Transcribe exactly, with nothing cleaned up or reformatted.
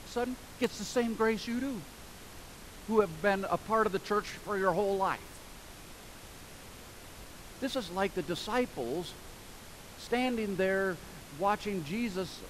sudden gets the same grace you do, who have been a part of the church for your whole life. This is like the disciples standing there watching Jesus